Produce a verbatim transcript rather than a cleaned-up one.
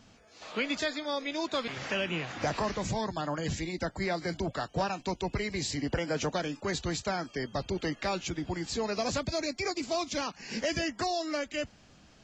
Quindicesimo minuto. D'accordo forma, non è finita qui al Del Duca, quarantotto primi, si riprende a giocare in questo istante, battuto il calcio di punizione dalla Sampdoria, tiro di Foggia ed è il gol che